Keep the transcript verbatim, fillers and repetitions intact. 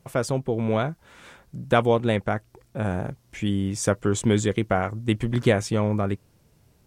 façon pour moi d'avoir de l'impact. Euh, puis ça peut se mesurer par des publications dans les